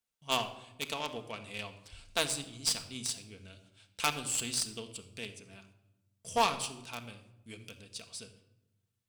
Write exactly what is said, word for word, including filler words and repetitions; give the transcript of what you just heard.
啊，哎，跟我没关系哦。但是影响力成员呢，他们随时都准备怎么样跨出他们原本的角色，